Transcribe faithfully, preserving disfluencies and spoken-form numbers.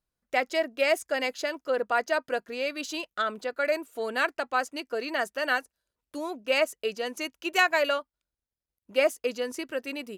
त्याचेर gas connection करपाच्या प्रक्रियेविशीं आमचेकडेन फोनार तपासणी करिनासतनाच तूं गॅस एजन्सींत कित्याक आयलो? गॅस एजन्सी प्रतिनिधी